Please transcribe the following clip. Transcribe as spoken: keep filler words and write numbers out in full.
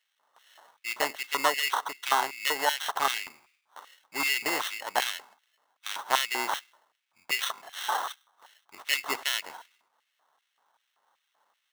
You think it's a no waste of time, no lost time. We are busy about our Father's business. And thank you, Father.